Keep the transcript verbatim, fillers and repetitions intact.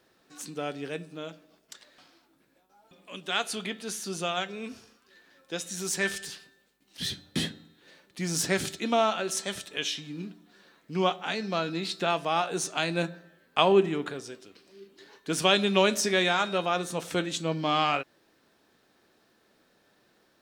Sitzen da die Rentner. Und dazu gibt es zu sagen, dass dieses Heft, dieses Heft immer als Heft erschien, nur einmal nicht, da war es eine Audiokassette. Das war in den neunziger Jahren, da war das noch völlig normal.